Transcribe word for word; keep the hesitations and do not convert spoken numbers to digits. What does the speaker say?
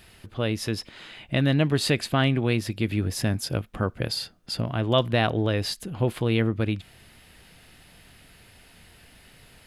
places. And then number six, find ways that give you a sense of purpose. So I love that list. Hopefully everybody